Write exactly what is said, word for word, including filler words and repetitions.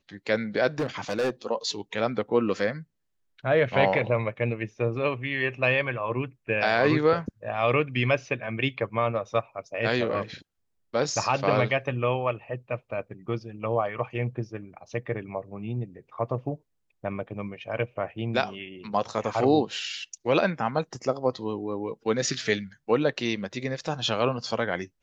كان بيقدم حفلات رقص والكلام ده كله، فاهم؟ ايوه فاكر اه. لما كانوا بيستهزئوا فيه بيطلع يعمل عروض عروض ايوه عروض بيمثل امريكا بمعنى صح ساعتها ايوه ايوه. اه. بس ف لحد ما جت اللي هو الحته بتاعت الجزء اللي هو هيروح ينقذ العساكر المرهونين اللي اتخطفوا لما كانوا مش عارف رايحين لا، ي- ما يحاربوا. اتخطفوش ولا انت عمال تتلخبط و... و... و... وناسي الفيلم. بقول لك ايه، ما تيجي نفتح نشغله ونتفرج عليه؟